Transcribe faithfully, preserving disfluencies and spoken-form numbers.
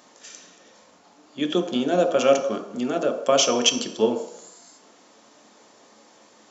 youtube мне не надо пожарку не надо паша очень тепло